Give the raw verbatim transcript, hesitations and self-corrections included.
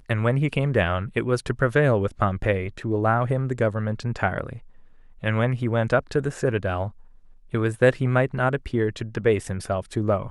And when he came down, it was to prevail with Pompey to allow him the government entirely. And when he went up to the citadel, it was that he might not appear to debase himself too low.